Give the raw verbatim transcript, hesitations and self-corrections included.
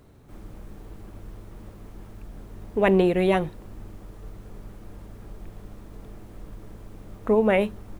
วันนี้หรือยังรู้ไหม